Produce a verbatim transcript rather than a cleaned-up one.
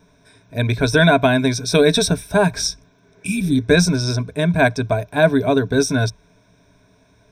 And because they're not buying things, so it just affects every business is impacted by every other business.